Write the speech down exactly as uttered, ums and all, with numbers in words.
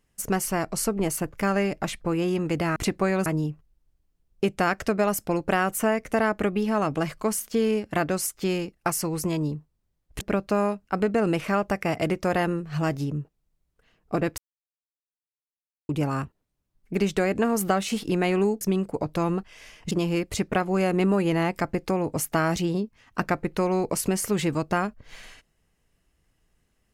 jsme se osobně setkali až po jejím vydání. Připojil za ní. I tak to byla spolupráce, která probíhala v lehkosti, radosti a souznění. Proto, aby byl Michal také editorem, hladím. Odepsal udělá. Když do jednoho z dalších e-mailů zmínku o tom, že knihy připravuje mimo jiné kapitolu o stáří a kapitolu o smyslu života,